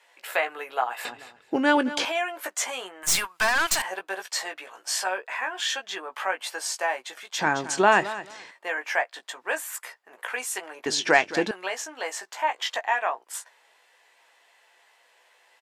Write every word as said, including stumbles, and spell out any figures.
family life. Well, now, in caring for teens, you're bound to hit a bit of turbulence. So how should you approach this stage of your child's life? They're attracted to risk, increasingly distracted, and less and less attached to adults.